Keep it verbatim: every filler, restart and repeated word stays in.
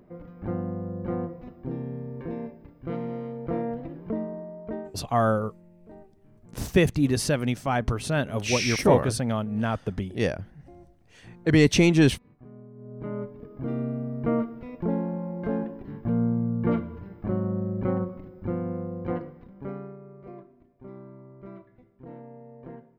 Are fifty to seventy-five percent of what you're sure. focusing on, not the beat. Yeah. I mean, it changes.